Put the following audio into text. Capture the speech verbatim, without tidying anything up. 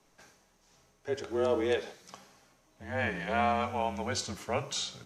Patrick, where are we at? Okay, uh, well, on the Western Front,